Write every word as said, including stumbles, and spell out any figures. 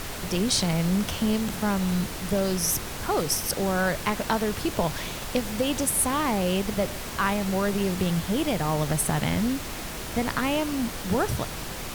validation came from those posts or other people. If they decide that I am worthy of being hated all of a sudden, then I am worthless.